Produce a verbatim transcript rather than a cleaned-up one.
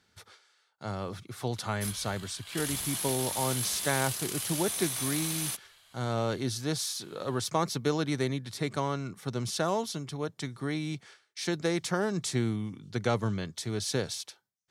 uh, full-time cybersecurity people on staff. To what degree uh, is this a responsibility they need to take on for themselves, and to what degree should they turn to the government to assist?